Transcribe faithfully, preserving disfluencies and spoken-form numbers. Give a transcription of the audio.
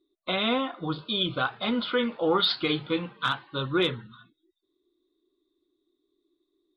Air was either entering or escaping at the rim.